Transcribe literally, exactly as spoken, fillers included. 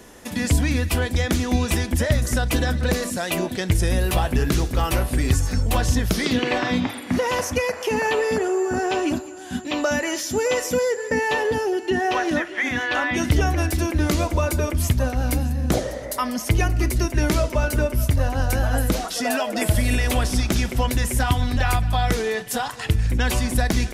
This sweet reggae music takes her to them place, and you can tell by the look on her face what she feel like. Let's get carried away, but it's sweet, sweet melody. What she feel like? I'm just jamming to the rub-a-dub style. I'm skanking to the rub-a-dub style. She love the feeling what she give from the sound operator. Now she's addicted.